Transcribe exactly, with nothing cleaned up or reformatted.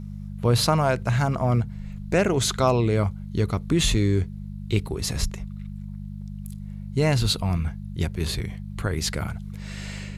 Voisi sanoa, että hän on peruskallio, joka pysyy ikuisesti. Jeesus on ja pysyy. Praise God.